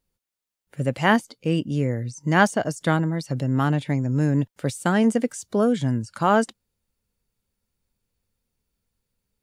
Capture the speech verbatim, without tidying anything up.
For the past eight years, NASA astronomers have been monitoring the moon for signs of explosions caused